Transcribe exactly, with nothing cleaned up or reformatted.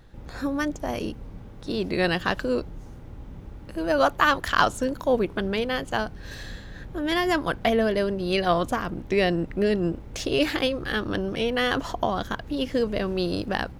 ถ้ามั่นใจกี่เดือนนะคะคือคือเบลก็ตามข่าวซึ่งโควิดมันไม่น่าจะมันไม่น่าจะหมดไปเร็วๆนี้แล้วสามเดือนเงินที่ให้มามันไม่น่าพอค่ะพี่คือเบลมีแบบ